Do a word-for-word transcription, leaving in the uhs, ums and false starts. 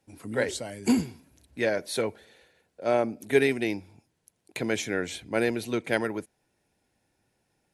from Great. your side. Yeah, so um, good evening, commissioners. My name is Luke Cameron with